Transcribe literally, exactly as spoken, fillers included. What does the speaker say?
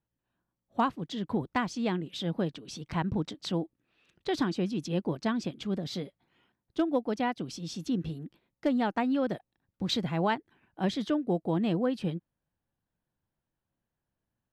华府智库大西洋理事会主席坎普指出，这场选举结果彰显出的是，中国国家主席习近平更要担忧的不是台湾，而是中国国内威权